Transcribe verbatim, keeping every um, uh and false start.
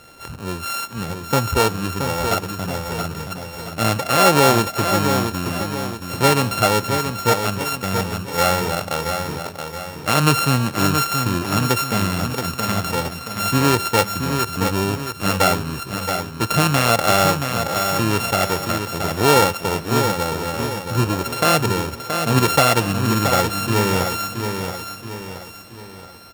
was, you know, some twelve years ago, I had a kind of and our role was to be the great intelligence to understand an area already. Our mission is to understand and sample serious threats against leaders and our users. We came out of serious cyber threats of the war twelve years ago, Google was targeted, and we decided we needed a serious